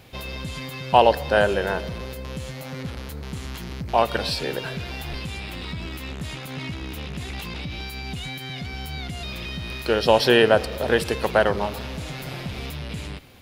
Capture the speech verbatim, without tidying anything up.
Aloitteellinen. Aggressiivinen. Kyllä se on siivet ristikkoperunalla.